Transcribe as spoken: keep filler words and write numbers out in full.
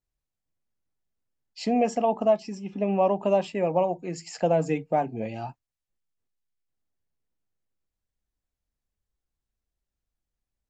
Şimdi mesela o kadar çizgi film var, o kadar şey var. Bana o eskisi kadar zevk vermiyor ya.